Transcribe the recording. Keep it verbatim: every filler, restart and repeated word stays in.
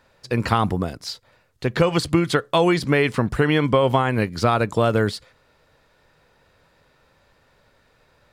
and compliments. Tecovas boots are always made from premium bovine and exotic leathers.